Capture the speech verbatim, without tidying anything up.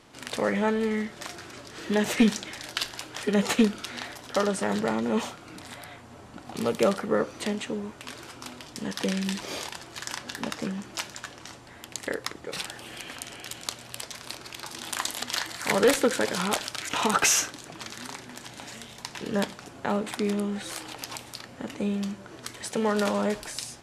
Tori Hunter. Nothing. Nothing. Carlos Zambrano. Miguel Cabrera potential. Nothing. Nothing. There we go. Oh, this looks like a hot box. No, Alex Rios. Nothing. Just more no X.